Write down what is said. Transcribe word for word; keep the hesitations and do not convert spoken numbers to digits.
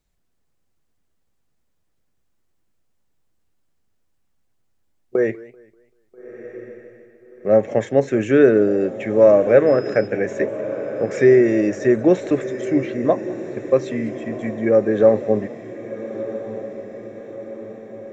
Oui. Ben, franchement, ce jeu, euh, tu vas vraiment être intéressé. Donc, c'est c'est Ghost of Tsushima. Je sais pas si tu, tu- tu as déjà entendu.